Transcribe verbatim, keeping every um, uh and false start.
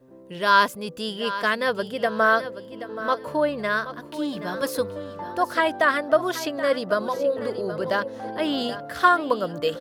ꯔꯥꯖꯅꯤꯇꯤꯒꯤ ꯀꯥꯟꯅꯕꯒꯤꯗꯃꯛ ꯃꯈꯣꯏꯅ ꯑꯀꯤꯕ ꯑꯃꯁꯨꯡ ꯇꯣꯈꯥꯏ ꯇꯥꯍꯟꯕꯕꯨ ꯁꯤꯡꯅꯔꯤꯕ ꯃꯑꯣꯡꯗꯨ ꯎꯕꯗ ꯑꯩ ꯈꯥꯡꯕ ꯉꯝꯗꯦ꯫